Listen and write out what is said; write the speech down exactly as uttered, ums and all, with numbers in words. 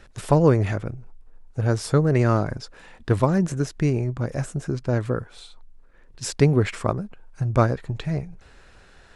The following heaven, that has so many eyes, divides this being by essences diverse, distinguished from it, and by it contained.